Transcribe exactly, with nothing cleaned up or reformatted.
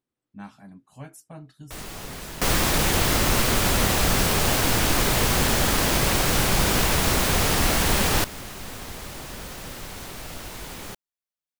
Nach einem Kreuzbandriss